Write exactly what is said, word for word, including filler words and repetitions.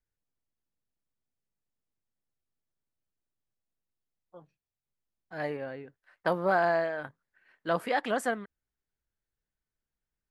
ايوه ايوه. طب آه، لو في اكل مثلا